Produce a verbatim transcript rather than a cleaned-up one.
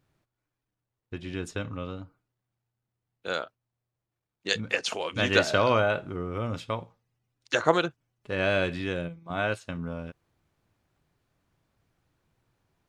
Det er de der templer der. Ja. Jeg, jeg tror, vi Men det er sjovt, er... ja. Vil du høre noget sjovt? Jeg kom med det. Det er de der Maya-templer.